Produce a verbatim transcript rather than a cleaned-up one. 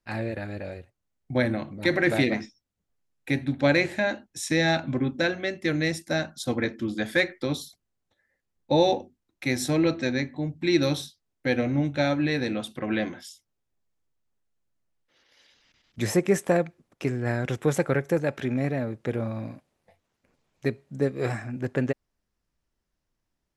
A ver, a ver, a ver. Bueno, ¿qué Va, va, va. prefieres? ¿Que tu pareja sea brutalmente honesta sobre tus defectos o que solo te dé cumplidos, pero nunca hable de los problemas? Yo sé que está, que la respuesta correcta es la primera, güey, pero de, de- ah, depende.